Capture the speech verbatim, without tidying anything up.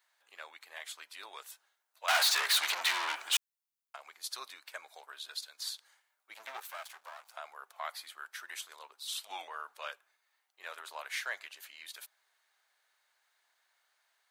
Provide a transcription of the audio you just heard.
you know, we can actually deal with plastics. We can do, we can still do chemical resistance. We can do a faster bond time where epoxies were traditionally a little bit slower, but, you know, there was a lot of shrinkage if you used a